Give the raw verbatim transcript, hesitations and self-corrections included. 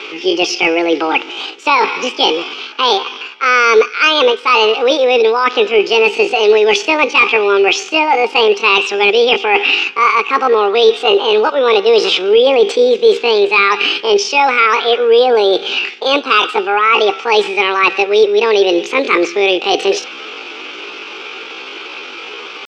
if you just are really bored. So, just kidding. Hey, um, I am excited. We, we've been walking through Genesis, and we were still in chapter one. We're still at the same text. We're going to be here for uh, a couple more weeks, and, and what we want to do is just really tease these things out and show how it really impacts a variety of places in our life that we, we don't even, sometimes we don't even pay attention to.